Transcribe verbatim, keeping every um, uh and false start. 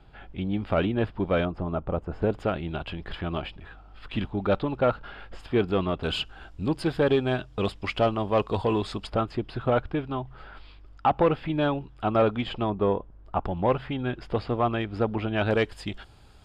i nimfalinę wpływającą na pracę serca i naczyń krwionośnych. W kilku gatunkach stwierdzono też nucyferynę, rozpuszczalną w alkoholu substancję psychoaktywną, aporfinę, analogiczną do apomorfiny stosowanej w zaburzeniach erekcji,